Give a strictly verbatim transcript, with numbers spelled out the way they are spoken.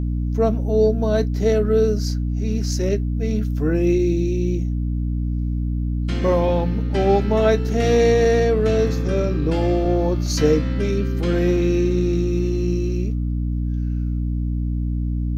From all my terrors he set me free. From all my terrors the Lord set me free.